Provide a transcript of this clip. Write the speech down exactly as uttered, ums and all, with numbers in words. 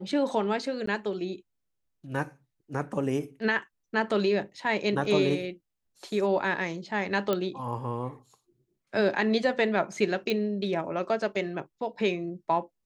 ชื่อคนว่าชื่อนาโตรินัทนัทโตรินะนาโตริอ่ะใช่ N นัท A โตริ T O R I ใช่นาโตริอ๋อฮะเอออันนี้จะเป็นแบบศิลปินเดี่ยวแล้วก็จะเป็นแบบพวกเพลงป๊อป